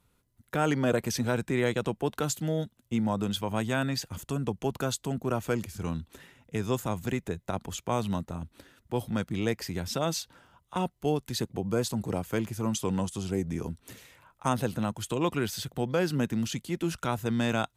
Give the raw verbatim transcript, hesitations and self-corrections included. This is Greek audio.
Καλημέρα και συγχαρητήρια για το podcast μου. Είμαι ο Αντώνης Βαβαγιάννης. Αυτό είναι το podcast των κουραφέλκυθρων. Εδώ θα βρείτε τα αποσπάσματα που έχουμε επιλέξει για σας από τις εκπομπές των κουραφέλκυθρων στο Νόστος Radio. Αν θέλετε να ακούσετε ολόκληρες τις εκπομπές με τη μουσική τους, κάθε μέρα